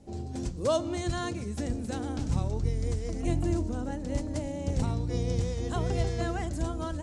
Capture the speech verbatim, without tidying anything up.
Omina gizenza hauge genzi ubabalele hauge hauge lewe tongola